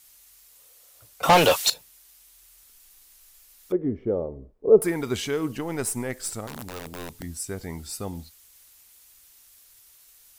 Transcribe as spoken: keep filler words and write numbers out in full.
Conduct. Thank you, Sean. Well, that's the end of the show. Join us next time where we'll be setting some